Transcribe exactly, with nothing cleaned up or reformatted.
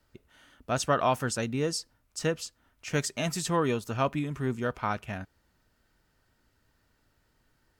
Buzzsprout offers ideas, tips, tricks, and tutorials to help you improve your podcast.